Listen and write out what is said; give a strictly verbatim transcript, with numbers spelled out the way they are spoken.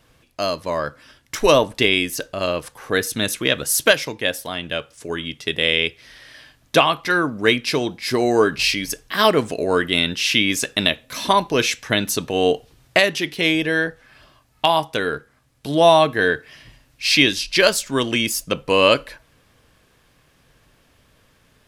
of our twelve days of Christmas. We have a special guest lined up for you today. Doctor Rachel George. She's out of Oregon. She's an accomplished principal, educator, author, blogger. She has just released the book